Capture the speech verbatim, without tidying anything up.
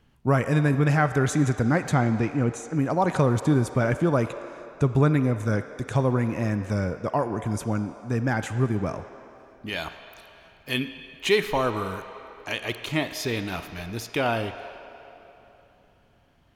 Right. And then when they have their scenes at the nighttime, they, you know, it's, I mean, a lot of colorists do this, but I feel like the blending of the, the coloring and the, the artwork in this one, they match really well. Yeah. And Jay Farber, I, I can't say enough, man. This guy,